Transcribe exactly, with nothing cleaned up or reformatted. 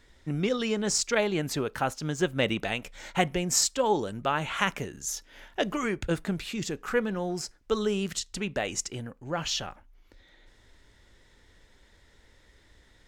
million Australians who are customers of Medibank had been stolen by hackers, a group of computer criminals believed to be based in Russia.